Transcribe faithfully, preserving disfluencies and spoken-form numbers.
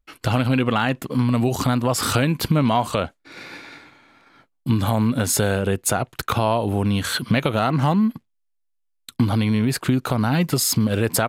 Da habe ich mir überlegt, an einem Wochenende, was könnte man machen? Und hatte ein Rezept, das ich mega gerne habe. Und habe irgendwie das Gefühl gehabt, nein, das Rezept